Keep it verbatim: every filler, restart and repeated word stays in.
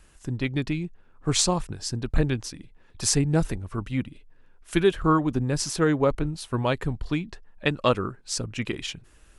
and dignity, her softness and dependency, to say nothing of her beauty, fitted her with the necessary weapons for my complete and utter subjugation.